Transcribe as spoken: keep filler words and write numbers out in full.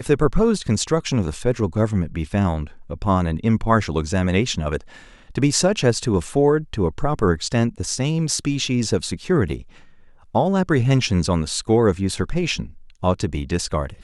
If the proposed construction of the federal government be found, upon an impartial examination of it, to be such as to afford to a proper extent the same species of security, all apprehensions on the score of usurpation ought to be discarded.